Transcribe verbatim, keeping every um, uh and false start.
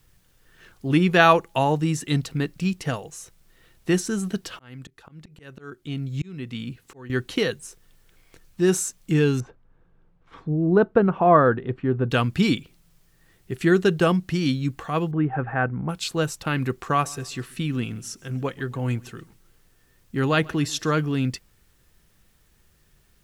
Leave out all these intimate details. This is the time to come together in unity for your kids. This is flippin' hard if you're the dumpee. If you're the dumpee, you probably have had much less time to process your feelings and what you're going through. You're likely struggling to